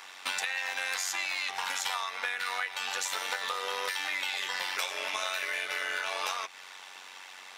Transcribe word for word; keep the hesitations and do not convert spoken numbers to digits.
Tennessee, who's long been waiting just to load me. Blow Mud River on